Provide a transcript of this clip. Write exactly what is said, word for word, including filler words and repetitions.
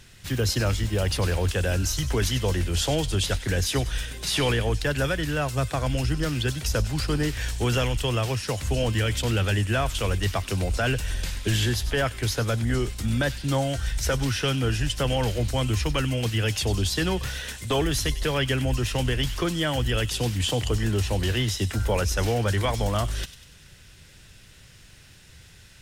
La Synergie, direction les Rocades à Annecy, Poisy dans les deux sens de circulation sur les Rocades. La vallée de l'Arve, apparemment, Julien nous a dit que ça bouchonnait aux alentours de la Roche-sur-Foron en direction de la vallée de l'Arve sur la départementale. J'espère que ça va mieux maintenant. Ça bouchonne juste avant le rond-point de Chaubalmont en direction de Sénaux. Dans le secteur également de Chambéry, Cognac en direction du centre-ville de Chambéry. C'est tout pour la Savoie. On va aller voir dans l'Ain.